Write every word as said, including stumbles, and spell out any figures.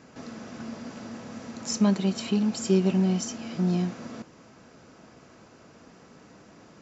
смотреть фильм северное сияние